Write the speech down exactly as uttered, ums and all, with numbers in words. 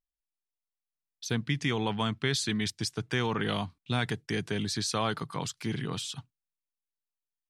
Sen piti olla vain pessimististä teoriaa lääketieteellisissä aikakauskirjoissa.